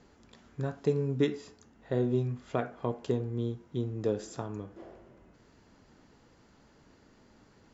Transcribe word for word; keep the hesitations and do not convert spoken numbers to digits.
Nothing Beats having Fried Hokkien Mee in The Summer